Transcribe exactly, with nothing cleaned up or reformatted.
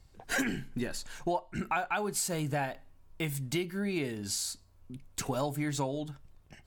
Yes. Well, I, I would say that if Diggory is twelve years old,